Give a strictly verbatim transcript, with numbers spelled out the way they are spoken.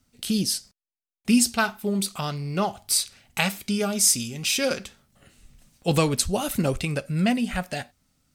keys. These platforms are not F D I C insured, although it's worth noting that many have their